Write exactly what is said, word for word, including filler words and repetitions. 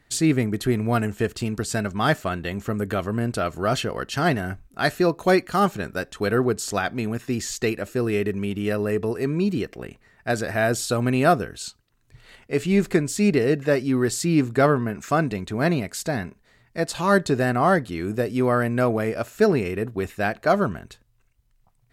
Receiving between one and fifteen percent of my funding from the government of Russia or China, I feel quite confident that Twitter would slap me with the state-affiliated media label immediately, as it has so many others. If you've conceded that you receive government funding to any extent, it's hard to then argue that you are in no way affiliated with that government.